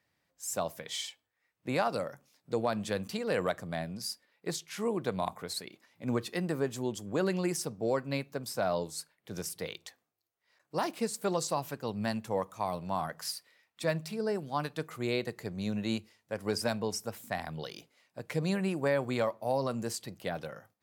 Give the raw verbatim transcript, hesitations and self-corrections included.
selfish. The other, the one Gentile recommends, is true democracy, in which individuals willingly subordinate themselves to the state. Like his philosophical mentor Karl Marx, Gentile wanted to create a community that resembles the family, a community where we are all in this together,